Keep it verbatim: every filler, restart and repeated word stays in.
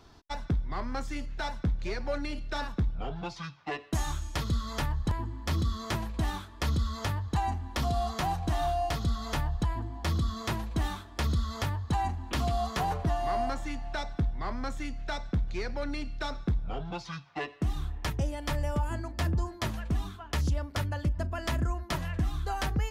Mamacita, qué bonita. Mamacita. Mamacita, mamacita, qué bonita. Mamacita. Ella no le baja nunca tumba, siempre anda lista para la rumba.